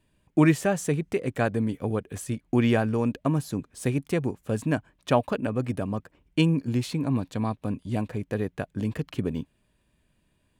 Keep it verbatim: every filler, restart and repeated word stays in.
ꯑꯣꯔꯤꯁꯥ ꯁꯥꯍꯤꯇ꯭ꯌ academy award ꯑꯁꯤ ꯑꯣꯔꯤꯌꯥ ꯂꯣꯟ ꯑꯃꯁꯨꯡ ꯁꯥꯍꯤꯇ꯭ꯌꯕꯨ ꯐꯖꯅ ꯆꯥꯎꯈꯠꯅꯕꯒꯤꯗꯃꯛ ꯏꯪ ꯂꯤꯁꯤꯡ ꯑꯃ ꯆꯃꯥꯄꯟ ꯌꯥꯡꯈꯩ ꯇꯔꯦꯠꯇ ꯂꯤꯡꯈꯠꯈꯤꯕꯅꯤ꯫